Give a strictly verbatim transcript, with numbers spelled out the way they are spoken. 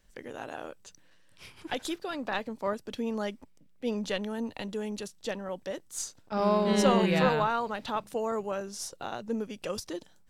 figure that out. I keep going back and forth between like being genuine and doing just general bits. Oh, so yeah. for a while, my top four was uh, the movie Ghosted.